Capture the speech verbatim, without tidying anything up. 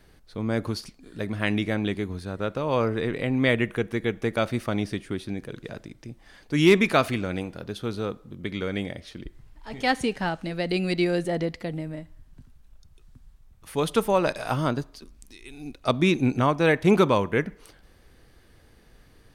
सो so, मैं घुस like मैं हैंडी कैम लेके घुस जाता था और एंड में एडिट करते करते काफ़ी फ़नी सिचुएशन निकल के आती थी. तो ये भी काफ़ी लर्निंग था. This was a big learning actually. क्या सीखा आपने वेडिंग वीडियोस एडिट करने में? फर्स्ट ऑफ ऑल हाँ, अभी now that I think about it,